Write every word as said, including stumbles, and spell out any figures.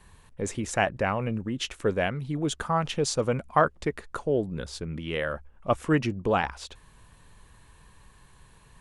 As he sat down and reached for them, he was conscious of an arctic coldness in the air, a frigid blast.